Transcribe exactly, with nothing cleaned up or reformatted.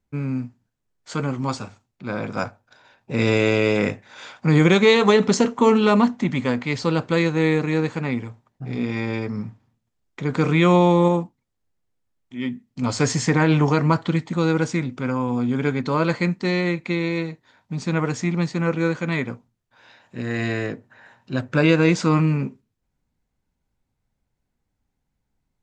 Mm, son hermosas, la verdad. Eh, bueno, yo creo que voy a empezar con la más típica, que son las playas de Río de Janeiro. Eh, creo que Río, y- no sé si será el lugar más turístico de Brasil, pero yo creo que toda la gente que menciona Brasil menciona Río de Janeiro. Eh, las playas de ahí son